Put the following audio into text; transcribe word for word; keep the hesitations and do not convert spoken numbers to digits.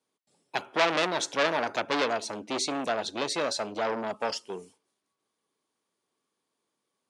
Actualment es troben a la capella del Santíssim de l'església de Sant Jaume Apòstol.